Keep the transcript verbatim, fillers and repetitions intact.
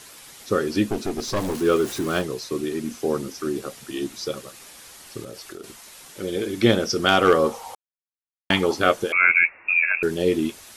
sorry, is equal to the sum of the other two angles. So the eighty-four and the three have to be eighty-seven. So that's good. I mean, again, it's a matter of angles have to add one hundred eighty.